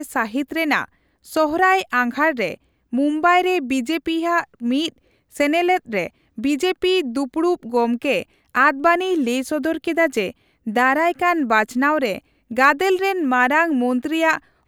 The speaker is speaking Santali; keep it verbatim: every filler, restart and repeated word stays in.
ᱥᱟᱹᱦᱤᱛ ᱨᱮᱱᱟᱜ ᱥᱚᱦᱨᱟᱭᱼᱟᱸᱜᱷᱟᱲ ᱨᱮ ᱢᱩᱢᱵᱟᱭ ᱨᱮ ᱵᱤᱡᱮᱯᱤᱭᱟᱜ ᱢᱤᱫ ᱥᱮᱱᱮᱞᱮᱫ ᱨᱮ ᱵᱤᱡᱮᱯᱤ ᱫᱩᱯᱲᱩᱵ ᱜᱚᱢᱠᱮ ᱟᱰᱵᱟᱱᱤᱭ ᱞᱟᱹᱭ ᱥᱚᱫᱚᱨ ᱠᱮᱫᱟ ᱡᱮ, ᱫᱟᱨᱟᱭ ᱠᱟᱱ ᱵᱟᱪᱷᱱᱟᱣ ᱨᱮ ᱜᱟᱫᱮᱞ ᱨᱮᱱ ᱢᱟᱨᱟᱝ ᱢᱚᱱᱛᱨᱤᱭᱟᱜ